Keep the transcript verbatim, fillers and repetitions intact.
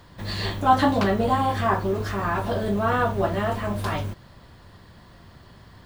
เราทำอย่างนั้นไม่ได้ค่ะคุณลูกค้าเผอิญว่าหัวหน้าทางฝ่าย